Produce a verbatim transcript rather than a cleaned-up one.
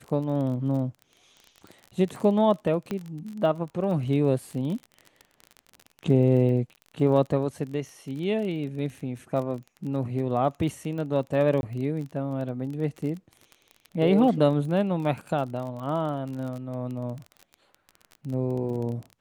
ficou num, num... A gente ficou num hotel que dava para um rio assim. Que, que o hotel você descia e, enfim, ficava no rio lá. A piscina do hotel era o rio, então era bem divertido. E aí Poxa. rodamos, né? No Mercadão lá, no... no, no, no